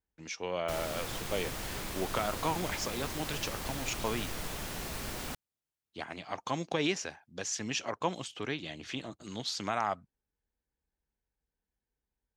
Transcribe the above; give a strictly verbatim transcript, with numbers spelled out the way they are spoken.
مش هو صغير. وكأرقام وإحصائيات مودريتش أرقامه مش قوية، يعني أرقامه كويسة بس مش أرقام أسطورية. يعني في نص ملعب